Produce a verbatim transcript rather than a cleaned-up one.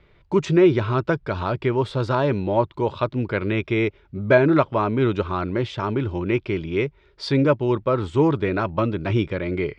کچھ نے یہاں تک کہا کہ وہ سزائے موت کو ختم کرنے کے بین الاقوامی رجحان میں شامل ہونے کے لیے سنگاپور پر زور دینا بند نہیں کریں گے۔